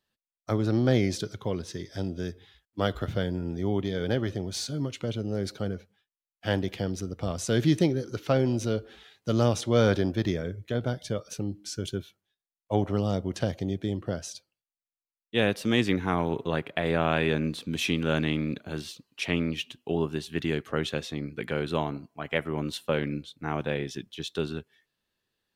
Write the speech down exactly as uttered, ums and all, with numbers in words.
I was amazed at the quality, and the microphone and the audio and everything was so much better than those kind of handy cams of the past. So if you think that the phones are the last word in video, go back to some sort of old reliable tech and you'd be impressed. Yeah, it's amazing how like A I and machine learning has changed all of this video processing that goes on. Like everyone's phones nowadays, it just does a